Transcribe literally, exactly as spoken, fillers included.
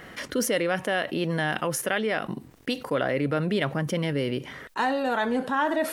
Tu sei arrivata in Australia piccola, eri bambina, quanti anni avevi? Allora, mio padre